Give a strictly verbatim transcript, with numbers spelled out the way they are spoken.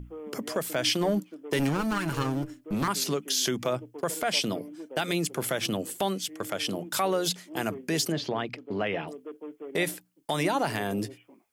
professional, then your online home must look super professional. That means professional fonts, professional colors, and a business-like layout. If, on the other hand,